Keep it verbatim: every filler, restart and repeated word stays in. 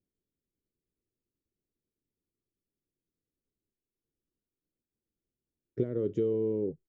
Claro, yo